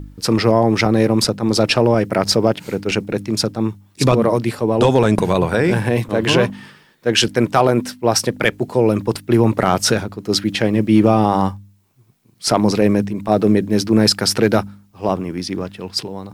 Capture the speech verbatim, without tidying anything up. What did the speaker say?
Som Joaom Janeirom sa tam začalo aj pracovať, pretože predtým sa tam iba skôr oddychovalo. Dovolenkovalo, hej? hej uh-huh. takže, takže ten talent vlastne prepukol len pod vplyvom práce, ako to zvyčajne býva a samozrejme tým pádom je dnes Dunajská Streda hlavný vyzývateľ Slovana.